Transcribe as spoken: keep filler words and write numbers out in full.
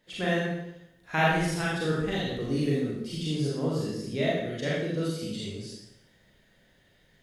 This man had his time to repent and believe in the teachings of Moses, yet rejected those teachings